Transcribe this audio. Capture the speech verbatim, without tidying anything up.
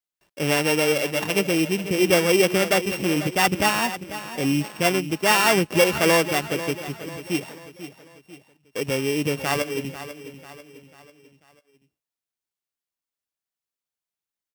ده ده ده ده حاجه زي دي انت ايه ده، وهي كمان بقى تشحن البتاع بتاعها الكامل بتاعها وتلاقي خلاص بقى انت بتسيح. ايه ده ايه ده صعبه ايه دي.